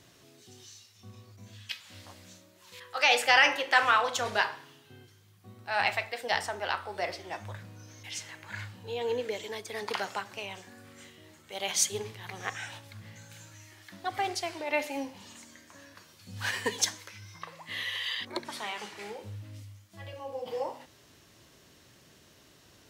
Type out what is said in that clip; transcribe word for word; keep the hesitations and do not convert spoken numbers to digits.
Oke, sekarang kita mau coba uh, efektif nggak sambil aku beresin dapur. Beresin dapur. Ini yang ini biarin aja, nanti bapaknya yang beresin karena ngapain saya yang beresin? Capek. Apa sayangku? Ada mau bobo?